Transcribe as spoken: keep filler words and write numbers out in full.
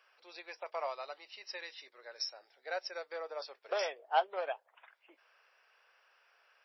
Tu usi questa parola, l'amicizia è reciproca, Alessandro. Grazie davvero della sorpresa. Bene, allora...